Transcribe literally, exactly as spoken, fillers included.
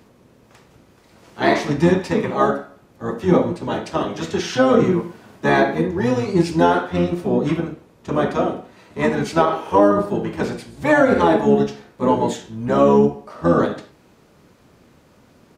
I actually did take an arc, or a few of them, to my tongue, just to show you that it really is not painful, even to my tongue, and that it's not harmful because it's very high voltage, but almost no current.